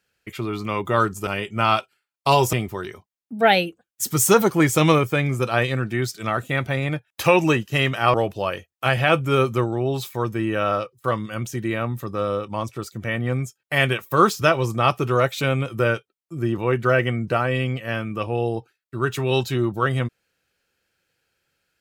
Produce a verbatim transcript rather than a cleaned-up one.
make sure there's no guards night, not I'll sing for you. Right. Specifically, some of the things that I introduced in our campaign totally came out of roleplay. I had the the rules for the uh, from M C D M for the Monstrous Companions, and at first that was not the direction that the Void Dragon dying and the whole ritual to bring him